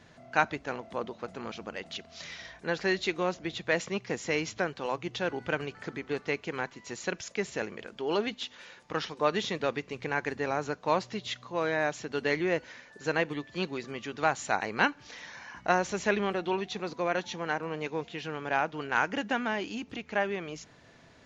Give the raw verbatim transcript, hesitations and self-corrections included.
kapitalnog poduhvata možemo reći. Naš sljedeći gost biće pesnik, esejista, antologičar, upravnik Biblioteke Matice Srpske, Selimir Radulović, prošlogodišnji dobitnik nagrade Laza Kostić, koja se dodeljuje za najbolju knjigu između dva sajma. Sa Selimom Radulovićem razgovarat ćemo naravno o njegovom književnom radu, nagradama i pri kraju emisije